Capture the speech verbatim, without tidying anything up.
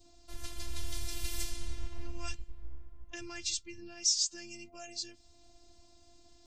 You know what? That might just be the nicest thing anybody's ever